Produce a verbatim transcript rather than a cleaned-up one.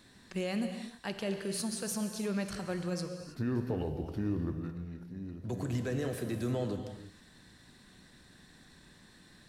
P N, à quelques cent soixante kilomètres à vol d'oiseau. Beaucoup de Libanais ont fait des demandes.